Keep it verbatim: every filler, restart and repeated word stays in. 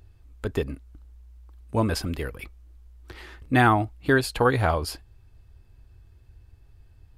but didn't. We'll miss him dearly. Now, here's Tori Howes.